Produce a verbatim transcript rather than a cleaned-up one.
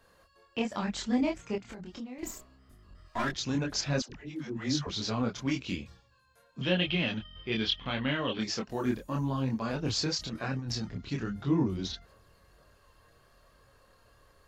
Is Arch Linux good for beginners? Arch Linux has pretty good resources on its wiki. Then again, it is primarily supported online by other system admins and computer gurus.